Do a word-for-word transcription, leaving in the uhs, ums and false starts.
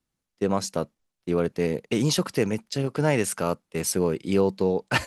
出ましたって言われて、え、飲食店めっちゃ良くないですかってすごい言おうと